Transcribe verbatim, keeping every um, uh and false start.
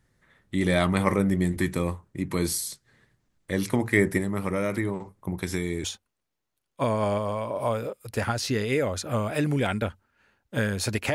y le da mejor rendimiento y todo. Y pues él como que tiene mejor horario, como que se... Og, og det har C I A også, og alle mulige andre. Øh, så det kan